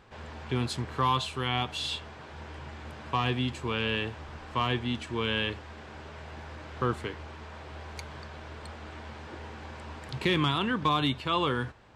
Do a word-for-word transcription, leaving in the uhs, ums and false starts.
Doing some cross wraps, five each way, five each way. Perfect. Okay, my underbody color